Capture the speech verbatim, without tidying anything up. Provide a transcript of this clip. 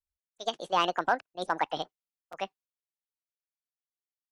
ठीक है, इसलिए आयनिक कंपाउंड नहीं फॉर्म करते हैं। ओके,